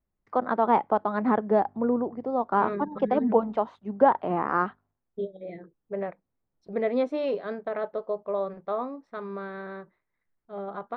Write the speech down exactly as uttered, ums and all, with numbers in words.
Diskon atau kayak potongan harga melulu gitu loh Kak. Hmm. Kan kita boncos juga ya. Iya, ya, benar. Sebenarnya sih antara toko kelontong sama uh, apa